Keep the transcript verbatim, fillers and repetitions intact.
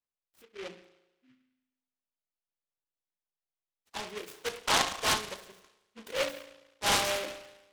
Okay. Also ich würde auch sagen, dass es gut ist, weil